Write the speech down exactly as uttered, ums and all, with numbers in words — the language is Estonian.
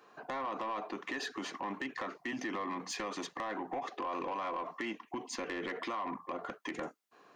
Päevad avatud keskus on pikalt pildil olnud seoses praegu kohtu all oleva Priit Kutsari reklaamplakatiga.